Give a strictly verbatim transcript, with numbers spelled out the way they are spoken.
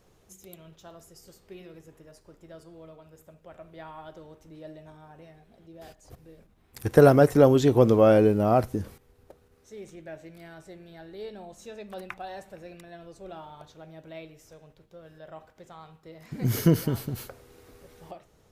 Sì, non c'ha lo stesso spirito che se te li ascolti da solo, quando stai un po' arrabbiato o ti devi allenare, è diverso, è vero. E te la metti la musica quando vai a allenarti? Sì, sì, beh, se mi, se mi alleno, sia se vado in palestra, sia che mi alleno da sola, c'ho la mia playlist con tutto il rock pesante. Per forza.